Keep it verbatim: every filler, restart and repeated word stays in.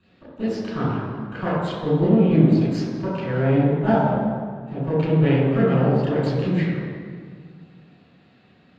This time carts were little used except for carrying metal and for conveying criminals to execution.